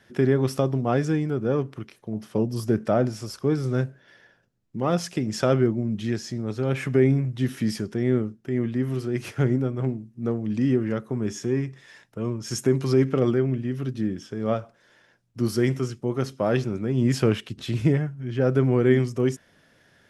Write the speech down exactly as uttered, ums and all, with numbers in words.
Teria gostado mais ainda dela, porque como tu falou dos detalhes, essas coisas, né? Mas quem sabe algum dia sim, mas eu acho bem difícil. Eu tenho, tenho livros aí que eu ainda não, não li, eu já comecei. Então, esses tempos aí para ler um livro de, sei lá, duzentas e poucas páginas, nem isso eu acho que tinha. Já demorei uns dois.